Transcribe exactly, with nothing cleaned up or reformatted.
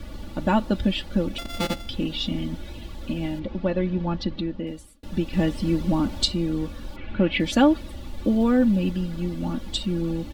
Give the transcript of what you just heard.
about the Push Coach certification and whether you want to do this because you want to coach yourself, or maybe you want to